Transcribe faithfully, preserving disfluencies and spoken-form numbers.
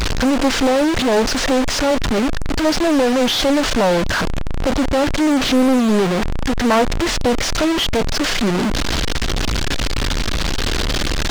With the flowing clothes of her excitement, it was no longer a shell of flower cup, but a darkening Juno mirror that marked the stakes strange depths of feeling.